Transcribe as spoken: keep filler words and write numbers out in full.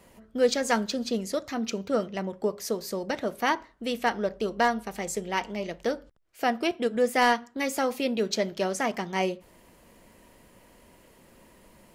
Người cho rằng chương trình rút thăm trúng thưởng là một cuộc xổ số bất hợp pháp, vi phạm luật tiểu bang và phải dừng lại ngay lập tức. Phán quyết được đưa ra ngay sau phiên điều trần kéo dài cả ngày.